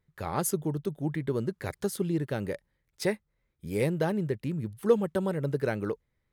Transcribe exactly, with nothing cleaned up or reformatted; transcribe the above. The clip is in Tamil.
காசு கொடுத்து கூட்டிட்டு வந்து கத்த சொல்லிருக்காங்க, ச்சே! ஏன் தான் இந்த டீம் இவ்ளோ மட்டமா நடந்துக்கறாங்களோ!